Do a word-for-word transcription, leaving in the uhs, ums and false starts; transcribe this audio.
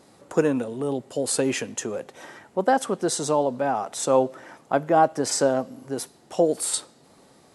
put in a little pulsation to it. Well, that's what this is all about. So I've got this, uh, this pulse